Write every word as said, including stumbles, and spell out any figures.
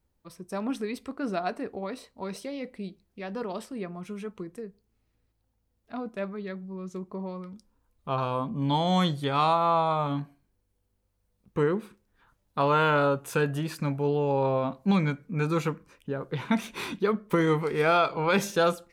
Ось це можливість показати. Ось, ось я який. Я дорослий, я можу вже пити. А у тебе як було з алкоголем? А, ну, я пив. Але це дійсно було, ну, не, не дуже, я, я, я пив, я весь час